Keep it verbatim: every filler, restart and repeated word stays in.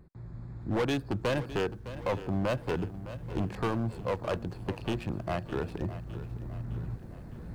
What is the benefit of the method in terms of identification accuracy?